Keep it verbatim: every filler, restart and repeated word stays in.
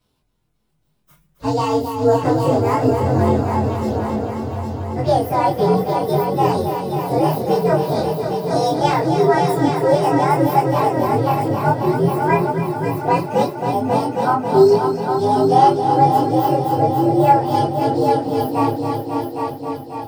Hey guys, welcome to another video. Okay, so I think that this is nice. So let's click OK. And now, if you want to create another subtitle, you have to copy this one. Just right click and then copy. And then you want to listen to the video and video.